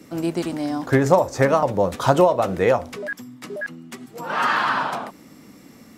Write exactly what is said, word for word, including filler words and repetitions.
니들이네요. 그래서 제가 한번 가져와 봤는데요.